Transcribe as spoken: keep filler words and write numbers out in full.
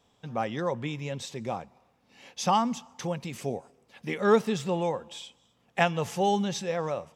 by your obedience to God. Psalms twenty-four. The earth is the Lord's, and the fullness thereof,